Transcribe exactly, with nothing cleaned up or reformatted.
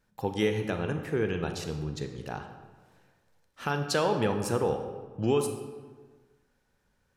거기에 해당하는 표현을 맞히는 문제입니다. 한자어 명사로 무엇